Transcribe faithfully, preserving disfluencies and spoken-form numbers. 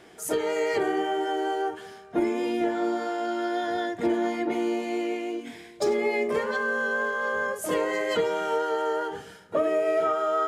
Slither, we are climbing. Jacob, Slither, we are